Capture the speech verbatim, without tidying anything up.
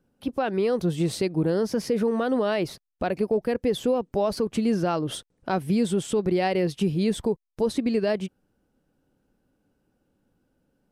Equipamentos de segurança sejam manuais, para que qualquer pessoa possa utilizá-los. Avisos sobre áreas de risco, possibilidade